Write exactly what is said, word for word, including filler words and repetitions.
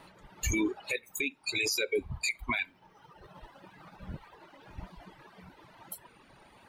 to Hedvig Elisabeth Ekman.